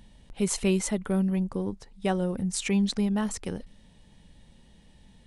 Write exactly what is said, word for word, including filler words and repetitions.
His face had grown wrinkled, yellow, and strangely emasculate.